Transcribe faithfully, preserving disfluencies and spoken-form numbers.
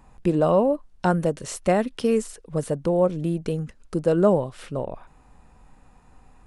Below, under the staircase, was a door leading to the lower floor.